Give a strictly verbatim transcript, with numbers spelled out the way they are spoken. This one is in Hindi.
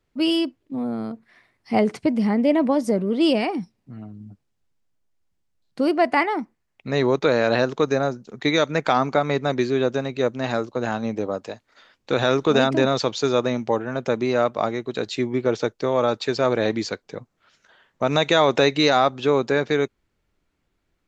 भी हेल्थ पे ध्यान देना बहुत जरूरी है। हम्म। तू ही बता ना। नहीं वो तो है यार, हेल्थ को देना, क्योंकि अपने काम काम में इतना बिजी हो जाते हैं ना कि अपने हेल्थ को ध्यान नहीं दे पाते। तो हेल्थ को वही ध्यान तो। देना सबसे ज्यादा इंपॉर्टेंट है, तभी आप आगे कुछ अचीव भी कर सकते हो और अच्छे से आप रह भी सकते हो। वरना क्या होता है कि आप जो होते हैं फिर